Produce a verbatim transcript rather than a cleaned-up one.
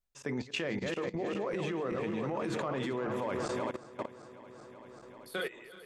things change. So what, what is your opinion? What is kind of your advice? So